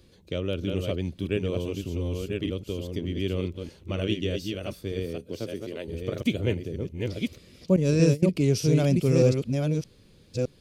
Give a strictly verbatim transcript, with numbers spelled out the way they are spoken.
que hablas de claro, unos aventureros, unos pilotos que vivieron maravillas hace, pues hace cien años prácticamente, ¿no? Bueno, yo he de decir que yo soy un aventurero de los